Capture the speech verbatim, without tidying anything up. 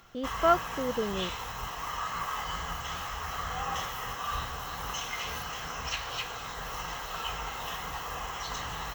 He spoke soothingly.